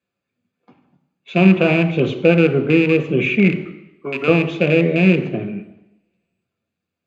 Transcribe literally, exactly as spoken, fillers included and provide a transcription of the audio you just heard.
Sometimes it's better to be with the sheep who don't say anything.